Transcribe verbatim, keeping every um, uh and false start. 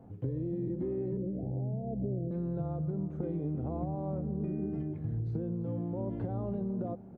Baby, I've been praying hard, said no more counting dollars.